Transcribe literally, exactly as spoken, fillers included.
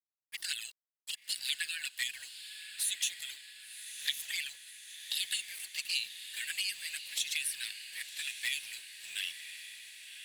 ఆటగాళ్ల పేర్లు, శిక్షకులు, రిఫరీలు, ఆట అభివృద్ధికి గణనీయమైన కృషి చేసిన వ్యక్తుల పేర్లు ఉన్నాయి.